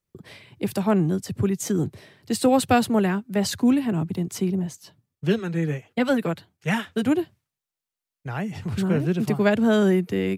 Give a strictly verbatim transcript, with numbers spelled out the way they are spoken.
efterhånden ned til politiet. Det store spørgsmål er, hvad skulle han op i den telemast? Ved man det i dag? Jeg ved det godt. Ja. Ved du det? Nej, hvor skulle Nej, jeg vide det fra? Det kunne være, du havde et øh,